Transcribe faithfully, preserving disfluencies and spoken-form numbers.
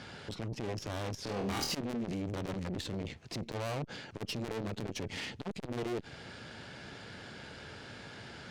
poslanci es a es masívnymi výhradami, aby som ich citoval, voči Igorovi Matovičovi. Do akej miery